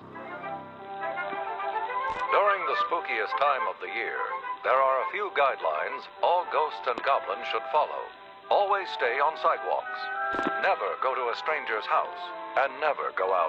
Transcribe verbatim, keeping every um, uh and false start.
During the spookiest time of the year, there are a few guidelines all ghosts and goblins should follow. Always stay on sidewalks. Never go to a stranger's house, and never go out